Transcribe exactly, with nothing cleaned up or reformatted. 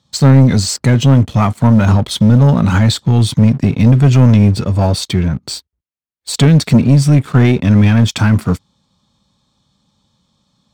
Learning is a scheduling platform that helps middle and high schools meet the individual needs of all students. Students can easily create and manage time for